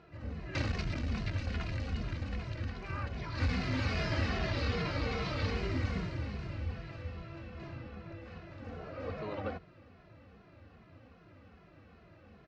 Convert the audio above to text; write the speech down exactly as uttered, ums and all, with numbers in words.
Look a little bit.